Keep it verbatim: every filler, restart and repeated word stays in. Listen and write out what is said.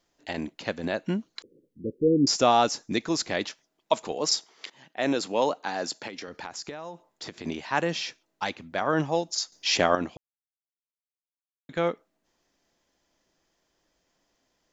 and Kevinetten. The film stars Nicolas Cage, of course, and as well as Pedro Pascal, Tiffany Haddish, Ike Barinholtz, Sharon Horgan,